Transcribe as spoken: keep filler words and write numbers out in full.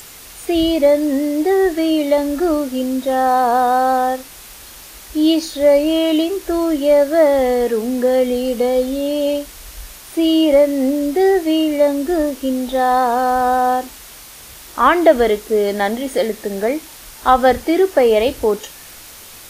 சிறந்து விளங்குகின்றார். இஸ்ரவேலின் தூயவர் உங்களிடையே சிறந்து விளங்குகின்றார். ஆண்டவருக்கு நன்றி செலுத்துங்கள், அவர் திருப்பெயரை போற்று.